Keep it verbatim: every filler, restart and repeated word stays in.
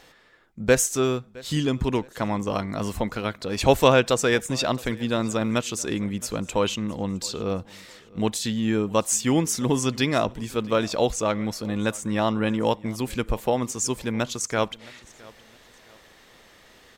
beste Heel im Produkt, kann man sagen, also vom Charakter. Ich hoffe halt, dass er jetzt nicht anfängt, wieder in seinen Matches irgendwie zu enttäuschen und äh, motivationslose Dinge abliefert, weil ich auch sagen muss, in den letzten Jahren Randy Orton so viele Performances, so viele Matches gehabt,